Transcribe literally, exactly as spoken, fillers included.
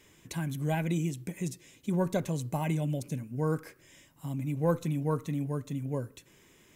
times gravity. His, his, he worked out till his body almost didn't work. Um, and he worked and he worked and he worked and he worked.